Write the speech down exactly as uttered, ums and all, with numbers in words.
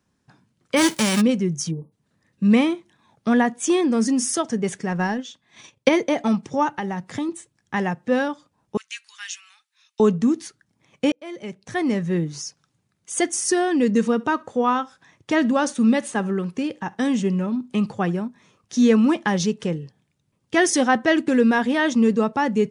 Elle est aimée de Dieu, mais on la tient dans une sorte d'esclavage. Elle est en proie à la crainte, à la peur, au découragement, au doute, et elle est très nerveuse. Cette sœur ne devrait pas croire qu'elle doit soumettre sa volonté à un jeune homme incroyant qui est moins âgé qu'elle. Qu'elle se rappelle que le mariage ne doit pas détruire